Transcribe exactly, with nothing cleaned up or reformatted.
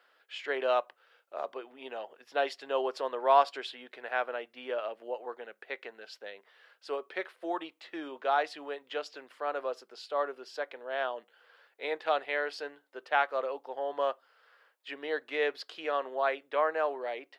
straight up. Uh, but, you know, it's nice to know what's on the roster so you can have an idea of what we're going to pick in this thing. So at pick forty-two, guys who went just in front of us at the start of the second round, Anton Harrison, the tackle out of Oklahoma, Jahmyr Gibbs, Keon White, Darnell Wright,